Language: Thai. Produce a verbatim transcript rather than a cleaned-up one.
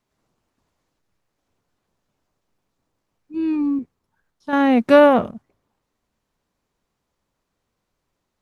อืมใช่ก็